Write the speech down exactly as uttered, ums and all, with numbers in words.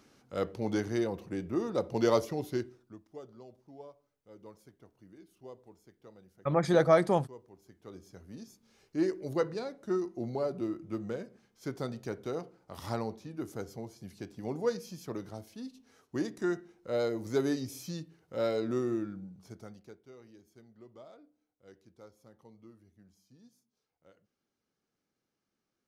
euh, pondérer entre les deux. La pondération, c'est le poids de l'emploi euh, dans le secteur privé, soit pour le secteur manufacturier, ah, moi, je suis d'accord avec toi. soit pour le secteur des services. Et on voit bien qu'au mois de, de mai, cet indicateur ralentit de façon significative. On le voit ici sur le graphique. Vous voyez que euh, vous avez ici euh, le, cet indicateur I S M global euh, qui est à cinquante-deux virgule six.